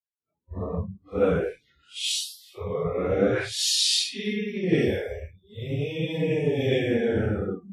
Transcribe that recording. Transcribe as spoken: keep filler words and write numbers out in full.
Россия.